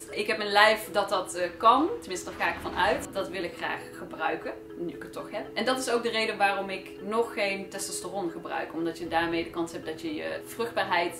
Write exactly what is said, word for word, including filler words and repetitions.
Ik heb een lijf dat dat uh, kan, tenminste daar ga ik van uit. Dat wil ik graag gebruiken, nu ik het toch heb. En dat is ook de reden waarom ik nog geen testosteron gebruik. Omdat je daarmee de kans hebt dat je je vruchtbaarheid